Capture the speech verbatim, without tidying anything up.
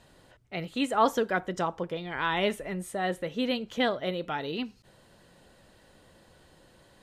And he's also got the doppelganger eyes and says that he didn't kill anybody.